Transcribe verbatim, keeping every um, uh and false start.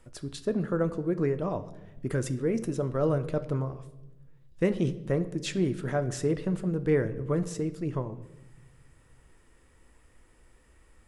which didn't hurt Uncle Wiggily at all, because he raised his umbrella and kept them off. Then he thanked the tree for having saved him from the bear and went safely home.